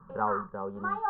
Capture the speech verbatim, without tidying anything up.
เราเรายิน